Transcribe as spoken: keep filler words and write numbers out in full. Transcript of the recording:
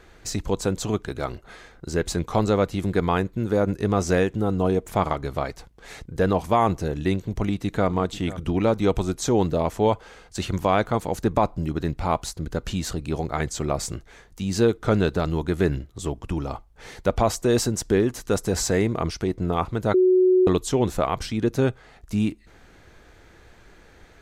dreißig Prozent zurückgegangen. Selbst in konservativen Gemeinden werden immer seltener neue Pfarrer geweiht. Dennoch warnte linken Politiker Maciej Gdula die Opposition davor, sich im Wahlkampf auf Debatten über den Papst mit der PiS-Regierung einzulassen. Diese könne da nur gewinnen, so Gdula. Da passte es ins Bild, dass der Sejm am späten Nachmittag eine Resolution verabschiedete, die